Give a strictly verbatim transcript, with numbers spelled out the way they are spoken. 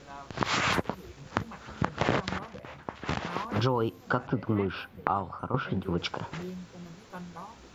Джой, как ты думаешь, Ал хорошая девочка?